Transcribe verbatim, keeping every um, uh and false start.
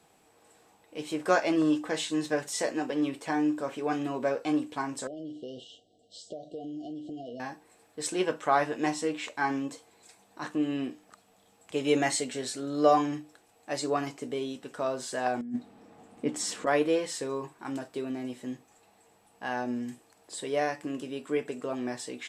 If you've got any questions about setting up a new tank, or if you want to know about any plants or any fish, stocking, anything like that, just leave a private message and I can give you a message as long as you want it to be, because um, it's Friday, so I'm not doing anything. Um, so yeah, I can give you a great big long message.